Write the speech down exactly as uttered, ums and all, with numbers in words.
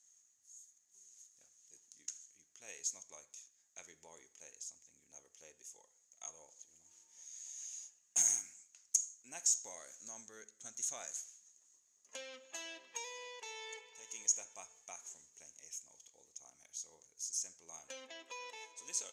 yeah, it, you you play. It's not like every bar you play is something you never played before at all, you know. Next bar, number twenty-five. Taking a step back back from playing eighth note all the time here, so it's a simple line. So these are